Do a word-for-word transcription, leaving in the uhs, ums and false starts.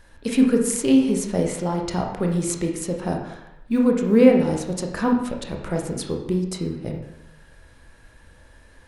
If you could see his face light up when he speaks of her, you would realize what a comfort her presence will be to him.